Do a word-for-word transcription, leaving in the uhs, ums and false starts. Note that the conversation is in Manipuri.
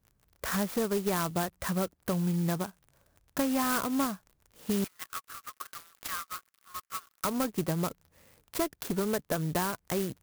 ꯊꯥꯖꯕ ꯌꯥꯕ ꯊꯕꯛ ꯇꯧꯃꯤꯟꯅꯕ ꯀꯌꯥ ꯑꯃ ꯍꯦꯟꯅ ꯑꯐꯕ ꯈꯨꯗꯣꯡꯆꯥꯕ ꯃꯐꯝ ꯑꯃꯒꯤꯗꯃꯛ ꯆꯠꯈꯤꯕ ꯃꯇꯝꯗ ꯑꯩ